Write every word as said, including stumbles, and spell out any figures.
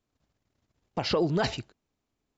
Пошел нафиг!